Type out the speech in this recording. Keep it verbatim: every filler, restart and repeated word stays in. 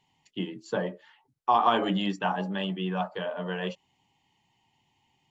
skewed. So I, I would use that as maybe like a, a relation